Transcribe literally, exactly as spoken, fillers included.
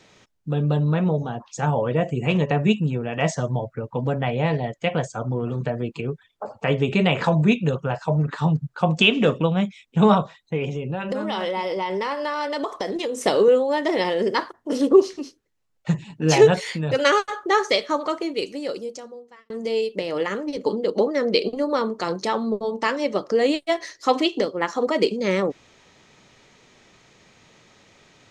bên bên mấy môn mà xã hội đó thì thấy người ta viết nhiều là đã sợ một rồi, còn bên này á là chắc là sợ mười luôn, tại vì kiểu tại vì cái này không viết được là không không không chém được luôn ấy, đúng không? Thì, thì nó nó Đúng rồi, là là nó nó nó bất tỉnh nhân sự luôn á, tức là nó là chứ nó nó nó sẽ không có cái việc ví dụ như trong môn văn đi bèo lắm thì cũng được bốn năm điểm đúng không, còn trong môn toán hay vật lý á, không viết được là không có điểm nào.